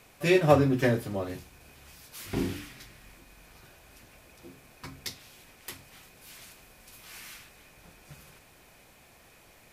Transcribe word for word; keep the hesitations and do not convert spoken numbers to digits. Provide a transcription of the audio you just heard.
این حاله میتونه احتمالی